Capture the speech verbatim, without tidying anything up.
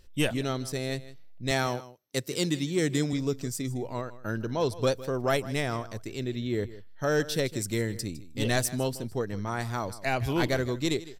Yeah. You know what I'm saying? Now, at the end of the year, then we look and see who earned the most. But for right now, at the end of the year, her check is guaranteed. And that's most important in my house. Absolutely. I got to go get it.